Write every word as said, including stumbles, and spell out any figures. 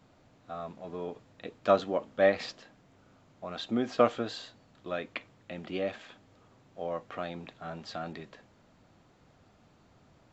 um, although it does work best on a smooth surface like M D F or primed and sanded.